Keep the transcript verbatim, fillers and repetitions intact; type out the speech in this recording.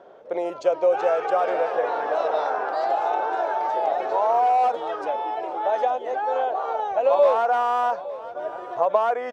अपनी जद्दोजहद जारी रखें। और हमारा हमारी